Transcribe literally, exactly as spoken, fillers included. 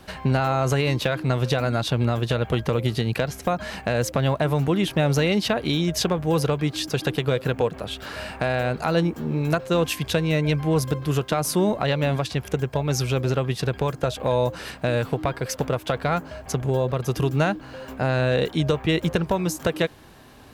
Na zajęciach na wydziale naszym, na Wydziale Politologii i Dziennikarstwa z panią Ewą Bulisz miałem zajęcia i trzeba było zrobić coś takiego jak reportaż. Ale na to ćwiczenie nie było zbyt dużo czasu, a ja miałem właśnie wtedy pomysł, żeby zrobić reportaż o chłopakach z Poprawczaka, co było bardzo trudne. I, dopie- i ten pomysł tak jak